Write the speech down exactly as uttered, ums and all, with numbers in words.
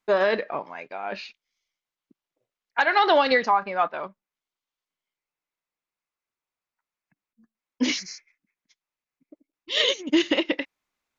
Good. Oh my gosh. I don't know the one you're talking about though.